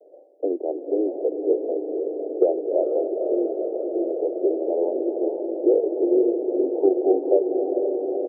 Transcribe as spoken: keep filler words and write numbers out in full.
Anytime soon, but certainly down the path on the street, another one, yeah, it's a really, really cool, cool place.